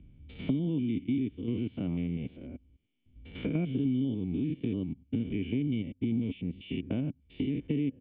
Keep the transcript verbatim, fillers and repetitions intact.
Полный и то же самое место. С каждым новым выстрелом напряжение и мощность щита в секторе